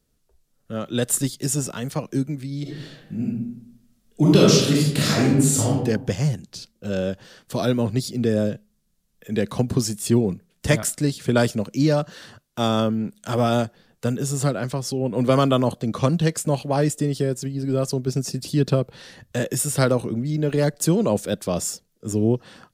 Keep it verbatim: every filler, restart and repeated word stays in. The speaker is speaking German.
Ja, letztlich ist es einfach irgendwie unterstrich kein Song der Band. Äh, vor allem auch nicht in der, in der Komposition. Textlich ja. vielleicht noch eher, ähm, aber dann ist es halt einfach so, und wenn man dann auch den Kontext noch weiß, den ich ja jetzt, wie gesagt, so ein bisschen zitiert habe, äh, ist es halt auch irgendwie eine Reaktion auf etwas. So.